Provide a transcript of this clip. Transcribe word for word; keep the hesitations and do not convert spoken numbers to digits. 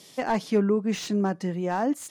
archäologischen Materials